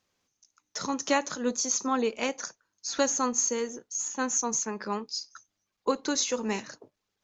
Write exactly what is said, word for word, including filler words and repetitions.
trente-quatre lotissement Les Hêtres, soixante-seize, cinq cent cinquante, Hautot-sur-Mer